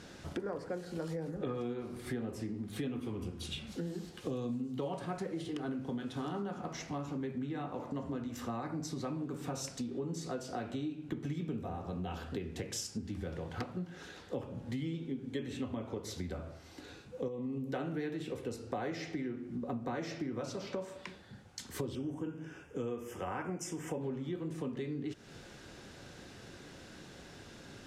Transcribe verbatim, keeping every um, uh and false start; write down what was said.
Bin mir auch gar nicht so lange her, ne? Äh, vierhundertfünfundsiebzig. Mhm. Ähm, dort hatte ich in einem Kommentar nach Absprache mit Mia auch nochmal die Fragen zusammengefasst, die uns als A G geblieben waren nach den Texten, die wir dort hatten. Auch die gebe ich nochmal kurz wieder. Ähm, dann werde ich auf das Beispiel, am Beispiel Wasserstoff versuchen, äh, Fragen zu formulieren, von denen ich